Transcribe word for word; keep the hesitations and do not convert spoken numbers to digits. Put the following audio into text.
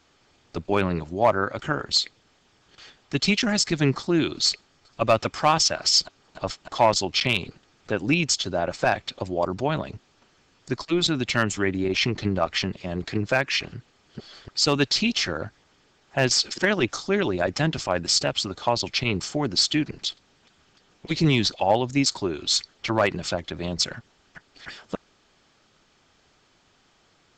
The boiling of water occurs. The teacher has given clues about the process of causal chain that leads to that effect of water boiling. The clues are the terms radiation, conduction, and convection. So the teacher has fairly clearly identified the steps of the causal chain for the student. We can use all of these clues to write an effective answer.